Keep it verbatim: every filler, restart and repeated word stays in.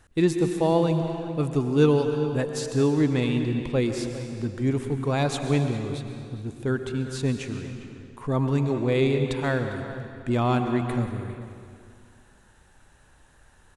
It is the falling of the little that still remained in place of the beautiful glass windows of the thirteenth century, crumbling away entirely beyond recovery.